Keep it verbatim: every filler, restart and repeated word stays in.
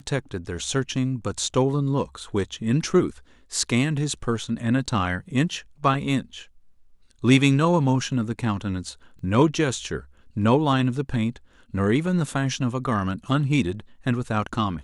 detected their searching but stolen looks, which, in truth, scanned his person and attire inch by inch. Leaving no emotion of the countenance, no gesture, no line of the paint, nor even the fashion of a garment unheeded and without comment.